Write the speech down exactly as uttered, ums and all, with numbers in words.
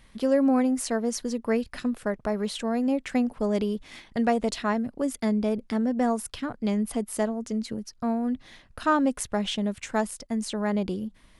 Regular morning service was a great comfort by restoring their tranquility, and by the time it was ended, Emma Bell's countenance had settled into its own calm expression of trust and serenity.